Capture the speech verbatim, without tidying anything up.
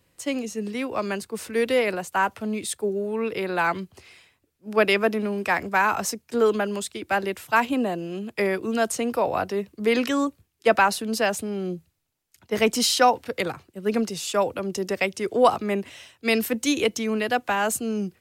ting i sit liv, om man skulle flytte eller starte på en ny skole, eller whatever det nogle gange var, og så gled man måske bare lidt fra hinanden, øh, uden at tænke over det, hvilket jeg bare synes er sådan, det er rigtig sjovt, eller jeg ved ikke, om det er sjovt, om det er det rigtige ord, men, men fordi, at de jo netop bare sådan